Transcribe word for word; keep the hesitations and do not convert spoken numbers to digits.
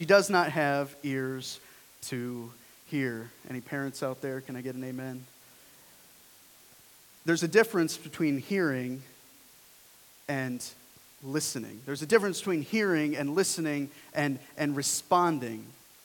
He does not have ears to hear. Any parents out there, can I get an amen? There's a difference between hearing and listening. There's a difference between hearing and listening and, and responding.